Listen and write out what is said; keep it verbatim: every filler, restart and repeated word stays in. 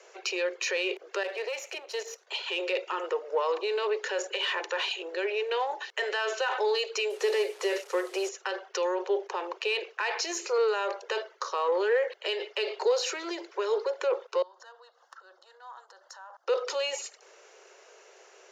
to your tray, but you guys can just hang it on the wall, you know, because it had the hanger, you know. And that's the only thing that I did for this adorable pumpkin. I just love the color, and it goes really well with the bow that we put, you know, on the top. But please